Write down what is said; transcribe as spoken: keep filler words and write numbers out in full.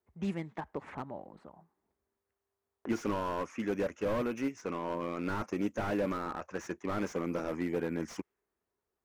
diventato famoso? Io sono figlio di archeologi, sono nato in Italia, ma a tre settimane sono andato a vivere nel sud